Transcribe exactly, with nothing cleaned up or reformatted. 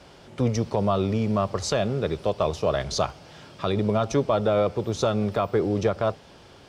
tujuh koma lima persen dari total suara yang sah. Hal ini mengacu pada putusan K P U Jakarta